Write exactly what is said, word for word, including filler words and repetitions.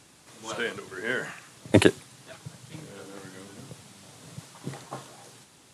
Stand over here. Thank you.